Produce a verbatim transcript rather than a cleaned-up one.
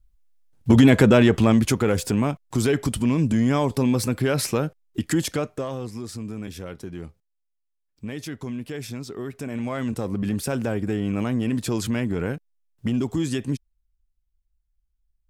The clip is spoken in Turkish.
Bugüne kadar yapılan birçok araştırma, Kuzey Kutbu'nun dünya ortalamasına kıyasla iki üç kat daha hızlı ısındığını işaret ediyor. Nature Communications Earth and Environment adlı bilimsel dergide yayınlanan yeni bir çalışmaya göre bin dokuz yüz yetmiş